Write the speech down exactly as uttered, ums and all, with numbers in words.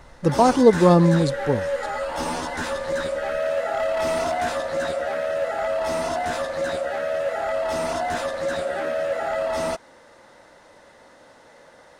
The bottle of rum was brought.